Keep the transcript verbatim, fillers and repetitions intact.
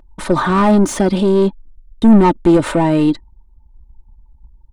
Hind, said he, do not be afraid.